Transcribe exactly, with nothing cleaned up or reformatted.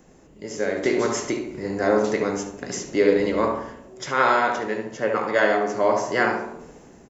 is like you take one stick and the other one take one like spear then you all charge and then try to knock the guy off his horse ya